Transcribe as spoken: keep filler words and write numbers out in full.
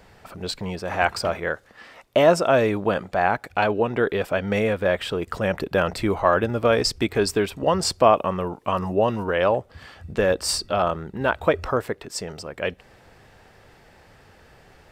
if I'm just going to use a hacksaw here. As I went back, I wonder if I may have actually clamped it down too hard in the vise, because there's one spot on the on one rail that's um, not quite perfect, it seems like. I